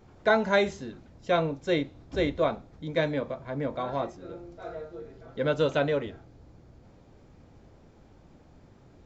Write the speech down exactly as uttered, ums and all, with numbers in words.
刚开始像这这一段应该没有还没有高画质的，有没有只有三六零？